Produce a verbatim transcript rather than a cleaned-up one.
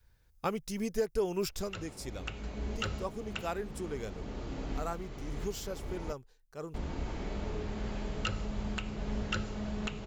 আমি টিভিতে একটা অনুষ্ঠান দেখছিলাম, ঠিক তখনই কারেন্ট চলে গেল আর আমি দীর্ঘশ্বাস ফেললাম কারণ